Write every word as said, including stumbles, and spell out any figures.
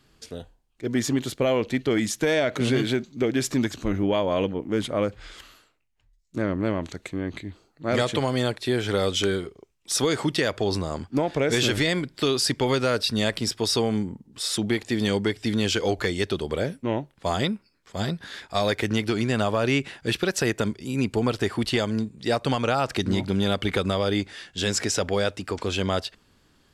Keby si mi to spravil ty to isté, akože mm-hmm. že dojde s tým, tak si povieš, wow, alebo vieš, ale neviem, nemám taký nejaký... Najradšej. Ja to mám inak tiež rád, že svoje chute ja poznám. No presne. Vieš, že viem to si povedať nejakým spôsobom subjektívne, objektívne, že OK, je to dobré, no. fajn, fajn, ale keď niekto iné navarí, vieš, predsa je tam iný pomer tej chuti a ja to mám rád, keď no. niekto mne napríklad navarí, ženské sa boja, ty koko, že mať